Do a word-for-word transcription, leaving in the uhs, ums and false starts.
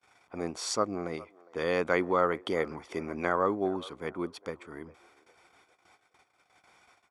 and then suddenly there they were again within the narrow walls of Edward's bedroom.